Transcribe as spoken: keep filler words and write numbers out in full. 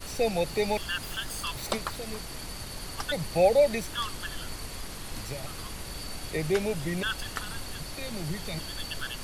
ମୋତେ ମୋ ବଡ଼ ଡିସ୍କାଉଣ୍ଟ ମିଳିଲା ଏବେ ମୁଁ ବିନା ମୁଭି ଚାହିଁ